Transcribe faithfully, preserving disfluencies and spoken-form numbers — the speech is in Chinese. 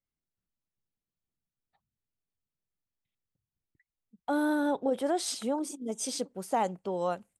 呃，我觉得实用性的其实不算多，